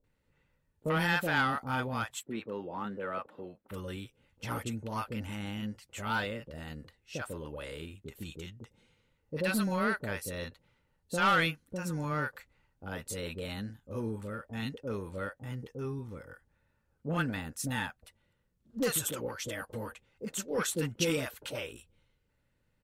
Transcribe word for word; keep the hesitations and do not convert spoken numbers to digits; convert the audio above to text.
For a half hour, I watched people wander up hopefully, charging block in hand, try it, and shuffle away, defeated. It doesn't work, I said. Sorry, it doesn't work, I'd say again, over and over and over. One man snapped, This is the worst airport. It's worse than J F K.